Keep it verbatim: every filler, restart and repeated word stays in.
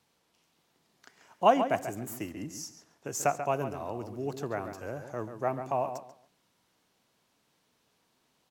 Are you better than Thebes, that sat by the Nile with water round her, her rampart